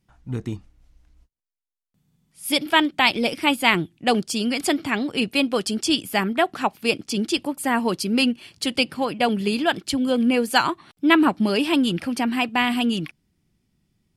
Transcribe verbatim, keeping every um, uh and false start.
đưa tin. Diễn văn tại lễ khai giảng, đồng chí Nguyễn Xuân Thắng, Ủy viên Bộ Chính trị, Giám đốc Học viện Chính trị Quốc gia Hồ Chí Minh, Chủ tịch Hội đồng Lý luận Trung ương nêu rõ, năm học mới hai nghìn không trăm hai mươi ba hai nghìn